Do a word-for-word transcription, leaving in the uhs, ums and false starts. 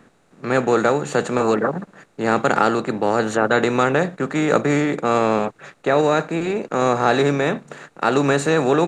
मैं बोल रहा हूँ, सच में बोल रहा हूँ। यहाँ पर आलू की बहुत ज़्यादा डिमांड है, क्योंकि अभी अ, क्या हुआ कि अ, हाल ही में आलू में से वो लोग